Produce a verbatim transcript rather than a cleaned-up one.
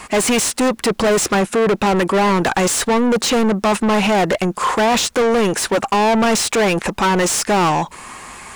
As he stooped to place my food upon the ground, I swung the chain above my head and crashed the lynx with all my strength upon his skull.